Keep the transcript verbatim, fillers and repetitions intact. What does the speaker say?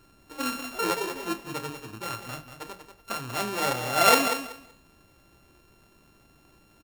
นั่นเลย